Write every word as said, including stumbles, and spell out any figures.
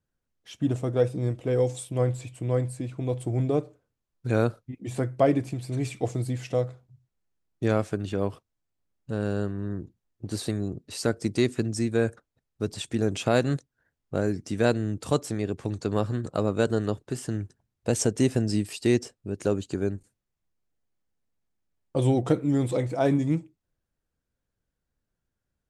Spiele vergleicht in den Playoffs, neunzig zu neunzig, hundert zu hundert. Ja, Ich sag, beide Teams sind richtig offensiv stark. ja, finde ich auch. Ähm, und deswegen, ich sag, die Defensive wird das Spiel entscheiden, weil die werden trotzdem ihre Punkte machen, aber wer dann noch ein bisschen besser defensiv steht, wird, glaube ich, gewinnen. Also könnten wir uns eigentlich einigen.